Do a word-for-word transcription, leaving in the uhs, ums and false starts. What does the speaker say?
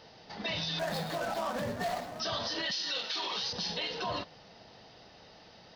Make sure you put on it there. Johnson is the coolest. It's gonna